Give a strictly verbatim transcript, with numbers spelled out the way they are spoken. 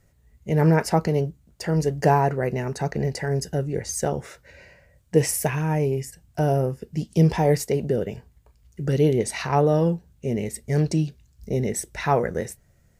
And I'm not talking in terms of God right now. I'm talking in terms of yourself. The size of the Empire State Building, but it is hollow and it's empty and it's powerless.